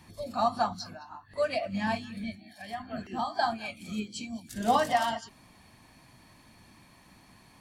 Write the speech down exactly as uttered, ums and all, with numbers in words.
ခေါင်းဆောင်ရှိပါကိုယ့်ရဲ့အများကြီးဖြစ်နေဒါကြောင့်မလို့ခေါင်းဆောင်ရဲ့အရေးချင်းကိုသဘောကျ